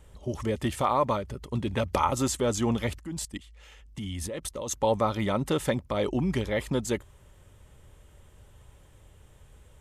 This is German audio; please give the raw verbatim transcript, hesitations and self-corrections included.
Hochwertig verarbeitet und in der Basisversion recht günstig. Die Selbstausbauvariante fängt bei umgerechnet sechs